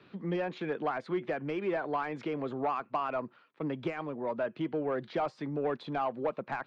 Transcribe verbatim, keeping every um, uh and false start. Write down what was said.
mentioned it last week that maybe that Lions game was rock bottom from the gambling world, that people were adjusting more to now what the Packers